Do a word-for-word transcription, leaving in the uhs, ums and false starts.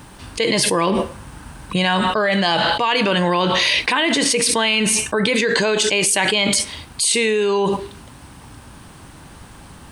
fitness world, you know, or in the bodybuilding world, kind of just explains or gives your coach a second to